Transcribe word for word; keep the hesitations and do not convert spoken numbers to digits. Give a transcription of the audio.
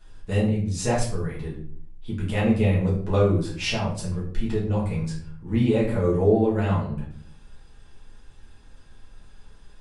Then, exasperated, he began again with blows, shouts, and repeated knockings, re-echoed all around.